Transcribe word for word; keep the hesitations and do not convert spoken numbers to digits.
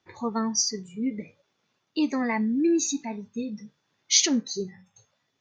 province du Hubei et dans la municipalité de Chongqing.